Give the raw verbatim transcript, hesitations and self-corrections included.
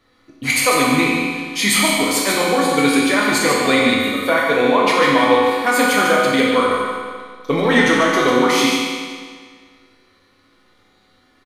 You're telling me she's hopeless, and the worst of it is that Jaffe's gonna blame me for the fact that a lingerie model hasn't turned out to be a burner. The more you direct her, the worse she...